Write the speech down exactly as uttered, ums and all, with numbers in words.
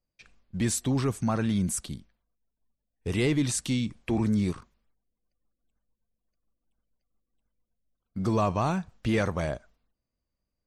Бестужев-Марлинский. Ревельский турнир. Глава первая.